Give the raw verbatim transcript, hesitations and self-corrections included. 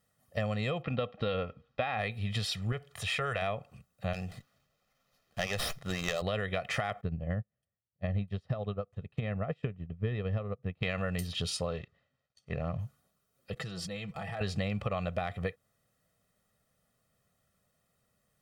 And when he opened up the bag, he just ripped the shirt out, and I guess the uh, letter got trapped in there, and he just held it up to the camera. I showed you the video. He held it up to the camera, and he's just like, you know, because his name, I had his name put on the back of it.